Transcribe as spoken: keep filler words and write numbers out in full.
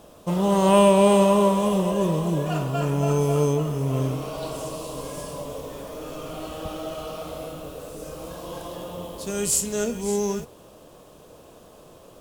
تشنه بود